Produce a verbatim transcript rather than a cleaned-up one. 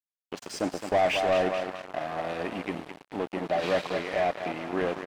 just a simple flashlight. Uh, you can look in directly at the rib